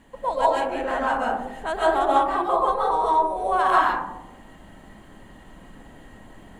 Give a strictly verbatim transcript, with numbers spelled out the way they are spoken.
ปกติเวลาแบบเราทะเลาะกันเขาก็มาง้อกูอะ